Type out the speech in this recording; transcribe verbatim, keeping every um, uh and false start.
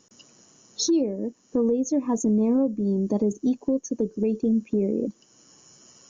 Here, the laser has a narrow beam that is equal to the grating period.